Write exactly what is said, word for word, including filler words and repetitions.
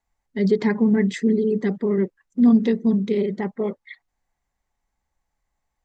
এই যে ঠাকুমার ঝুলি, তারপর নন্টে ফন্টে, তারপর